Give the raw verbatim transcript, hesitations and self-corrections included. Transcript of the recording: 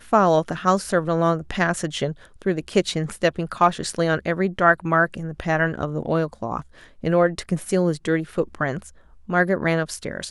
followed, the house servant along the passage and through the kitchen, stepping cautiously on every dark mark in the pattern of the oilcloth, in order to conceal his dirty footprints. Margaret ran upstairs.